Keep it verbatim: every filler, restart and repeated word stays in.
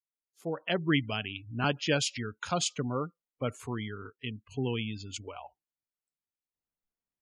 for everybody, not just your customer, but for your employees as well.